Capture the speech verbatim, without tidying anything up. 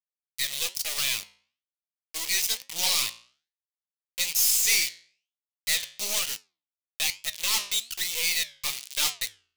and looks around, who isn't blind, can see an order that cannot be created from nothing.